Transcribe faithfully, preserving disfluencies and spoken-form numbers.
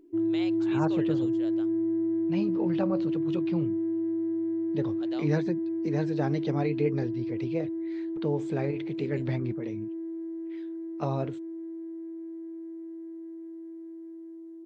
मैं एक्चुअली हाँ इसको उल्टा सोचो सोच सोचो, रहा था। नहीं उल्टा मत सोचो, पूछो क्यों. देखो, बताओ। इधर से इधर से जाने की हमारी डेट नजदीक है, ठीक है, तो फ्लाइट की ठीक टिकट है। महंगी पड़ेगी. और